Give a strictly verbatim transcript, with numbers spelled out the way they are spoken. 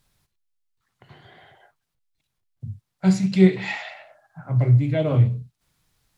Así que a practicar hoy.